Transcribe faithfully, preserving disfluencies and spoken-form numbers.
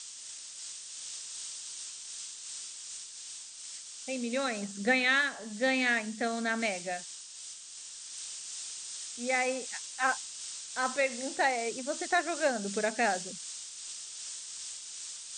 cem milhões? Ganhar, ganhar, então, na Mega. E aí, a, a pergunta é: e você tá jogando, por acaso?